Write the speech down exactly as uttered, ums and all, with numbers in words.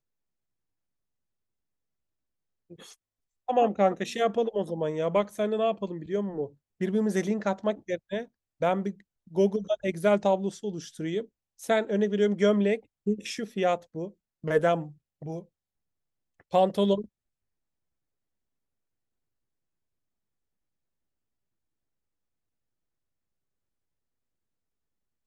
Tamam kanka, şey yapalım o zaman ya. Bak seninle ne yapalım biliyor musun? Birbirimize link atmak yerine ben bir Google'dan Excel tablosu oluşturayım. Sen öne veriyorum gömlek. Şu fiyat bu. Beden bu. Pantolon.